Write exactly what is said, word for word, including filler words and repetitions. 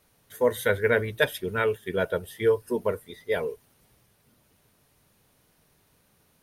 Les forces gravitacionals i la tensió superficial.